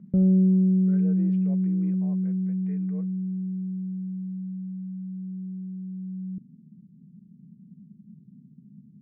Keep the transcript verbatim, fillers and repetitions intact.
Valerie is dropping me off at Petain Road.